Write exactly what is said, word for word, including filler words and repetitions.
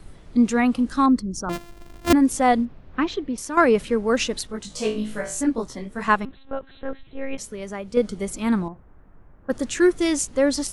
and drank and calmed himself, and then said, "I should be sorry if your worships were to take me for a simpleton for having spoke so seriously as I did to this animal. But the truth is, there's a